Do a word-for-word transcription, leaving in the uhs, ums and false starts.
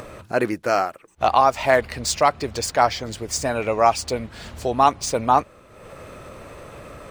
a evitar. I've had constructive discussions with Senator Ruston for months and months.